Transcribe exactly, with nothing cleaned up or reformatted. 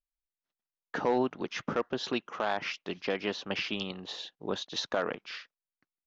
Code which purposely crashed the judges' machines was discouraged.